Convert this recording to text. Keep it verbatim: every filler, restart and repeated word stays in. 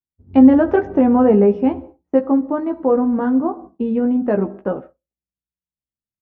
En el otro extremo del eje, se compone por un mango y un interruptor.